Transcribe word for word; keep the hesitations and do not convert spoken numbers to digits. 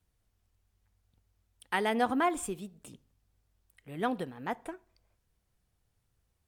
À la normale, c'est vite dit. Le lendemain matin,